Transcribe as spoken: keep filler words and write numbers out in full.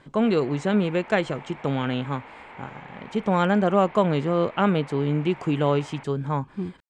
讲到为什么要介绍这段呢？哈，啊，这段咱头拄仔讲的，就暗暝自因咧开路的时阵，吼，